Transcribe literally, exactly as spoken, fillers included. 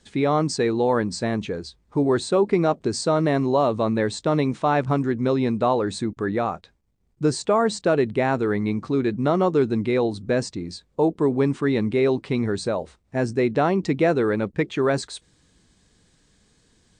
fiancée Lauren Sanchez, who were soaking up the sun and love on their stunning five hundred million dollars super yacht. The star-studded gathering included none other than Gail's besties, Oprah Winfrey and Gayle King herself, as they dined together in a picturesque